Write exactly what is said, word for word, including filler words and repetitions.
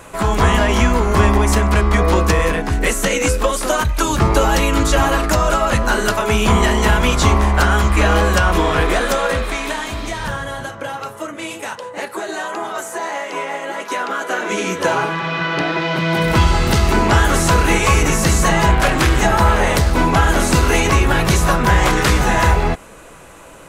Come la Juve vuoi sempre più potere e sei disposto a tutto, a rinunciare al colore, alla famiglia, agli amici, anche all'amore. E allora in fila indiana da brava formica, è quella nuova serie, l'hai chiamata vita. Umano sorridi, sei sempre il migliore. Umano sorridi, ma chi sta meglio di te?